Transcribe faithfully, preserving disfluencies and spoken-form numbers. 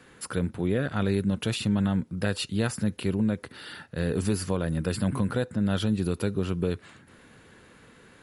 skrępuje, ale jednocześnie ma nam dać jasny kierunek wyzwolenia, dać nam konkretne narzędzie do tego, żeby